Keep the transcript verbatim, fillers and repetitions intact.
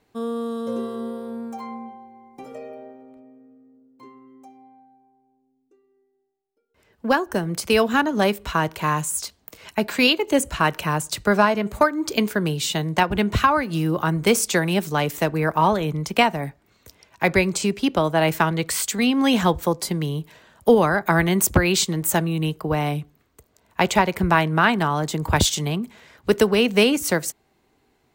Welcome to the Ohana Life Podcast. I created this podcast to provide important information that would empower you on this journey of life that we are all in together. I bring to you people that I found extremely helpful to me or are an inspiration in some unique way. I try to combine my knowledge and questioning with the way they serve